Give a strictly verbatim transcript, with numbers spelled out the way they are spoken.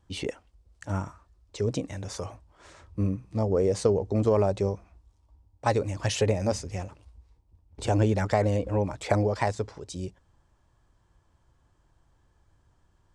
学啊，九几年的时候，嗯，那我也是我工作了就八九年，快十年的时间了。全科医疗概念引入嘛，全国开始普及。